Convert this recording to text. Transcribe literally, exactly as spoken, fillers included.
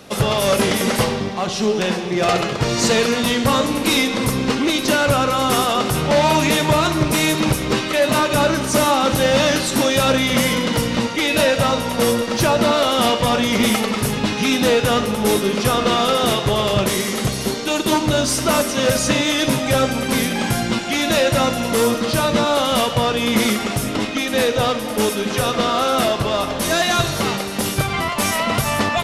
عاشق اليار سرني مانجين ميجرارا اوه مانجين كلا غرزا دسكو ياري ginedan mol canabari ginedan mol canabari durdum nestacesim gambi ginedan mol canabari ginedan mol canabari